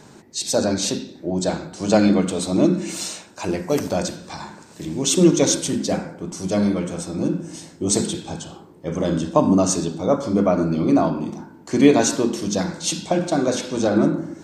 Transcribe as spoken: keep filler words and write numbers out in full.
십사 장, 십오 장 두 장에 걸쳐서는 갈렙과 유다 지파, 그리고 십육 장, 십칠 장 또 두 장에 걸쳐서는 요셉 지파죠. 에브라임 지파, 므낫세 지파가 분배받는 내용이 나옵니다. 그 뒤에 다시 또 두 장, 십팔 장과 십구 장은